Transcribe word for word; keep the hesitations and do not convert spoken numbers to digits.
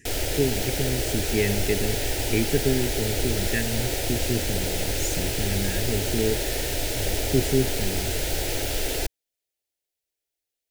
做这个期间觉得诶这个工作好像不是很喜欢啊，或者是呃不是很